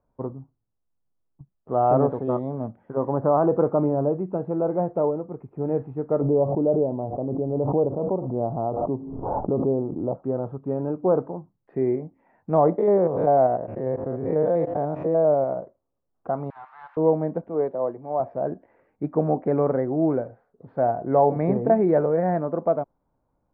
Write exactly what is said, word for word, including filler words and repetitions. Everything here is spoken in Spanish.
Por- Entonces me Claro, sí, toca, man. me toca comenzar a bajarle, pero caminar las distancias largas está bueno porque es que es un ejercicio cardiovascular y además está metiéndole fuerza porque, ajá, tú- lo que las piernas sostienen el cuerpo. Sí. No, y que, o sea, eh, reducir la distancia caminando, tú aumentas tu metabolismo basal y como que lo regulas. O sea, lo aumentas Ok. y ya lo dejas en otro patamar.